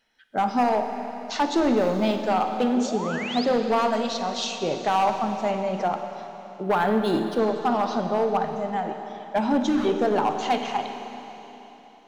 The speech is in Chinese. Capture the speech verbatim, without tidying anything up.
然后他就有那个冰淇淋，他就挖了一勺雪糕放在那个碗里，就放了很多碗在那里，然后就有一个老太太